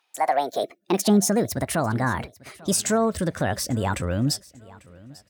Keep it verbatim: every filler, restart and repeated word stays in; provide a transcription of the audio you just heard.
Leather rain cape, and exchanged salutes with a troll on guard. He strolled through the clerks in the outer rooms.